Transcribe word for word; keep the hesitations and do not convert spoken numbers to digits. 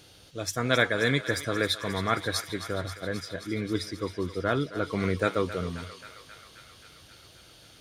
L'estàndard acadèmic que estableix com a marc estricte de referència lingüisticocultural la comunitat autònoma.